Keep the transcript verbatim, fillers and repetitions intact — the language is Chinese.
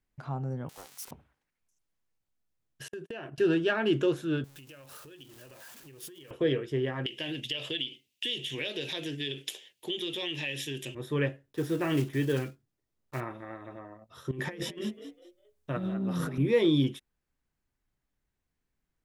康的那种工作。是这样，就是压力都是比较合理的吧，有时也会有一些压力，但是比较合理。最主要的，他这个工作状态是怎么说呢？就是让你觉得啊、呃、很开心，呃，很愿意